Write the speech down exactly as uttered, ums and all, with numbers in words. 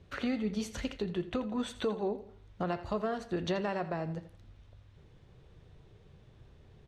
chef-lieu du district de Toguz Toro dans la province de Jalalabad.